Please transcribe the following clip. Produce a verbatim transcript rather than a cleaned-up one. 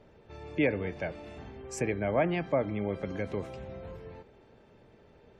Первый этап – соревнования по огневой подготовке.